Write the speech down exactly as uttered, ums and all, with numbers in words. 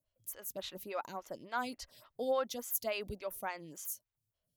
especially if you're out at night, or just stay with your friends.